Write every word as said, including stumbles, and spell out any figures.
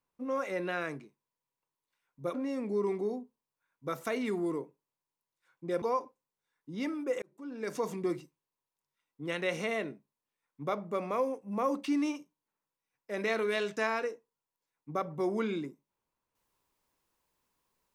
no e nange ba ni ngurungu ba fayi wuro nde go yimbe e kulle fof ndogi nyande hen babba maw mawkini e nder weltare babba wulli